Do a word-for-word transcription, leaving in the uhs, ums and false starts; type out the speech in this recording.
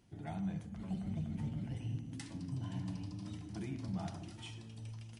Drame Brit Matić.